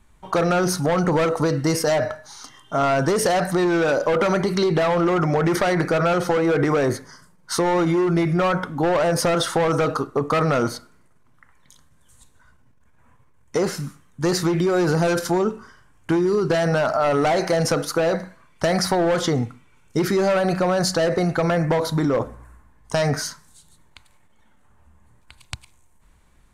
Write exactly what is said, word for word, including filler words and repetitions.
kernels won't work with this app. Uh, this app will automatically download modified kernel for your device, so you need not go and search for the kernels. If this video is helpful to you, then uh, like and subscribe. Thanks for watching. If you have any comments, type in comment box below. Thanks.